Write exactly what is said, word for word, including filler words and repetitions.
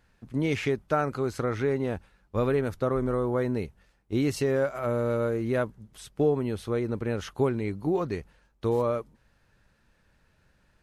крупнейшее танковое сражение во время Второй мировой войны. И если э, я вспомню свои, например, школьные годы, то